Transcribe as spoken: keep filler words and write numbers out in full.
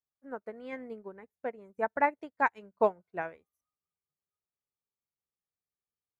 no tenían ninguna experiencia práctica en cónclaves.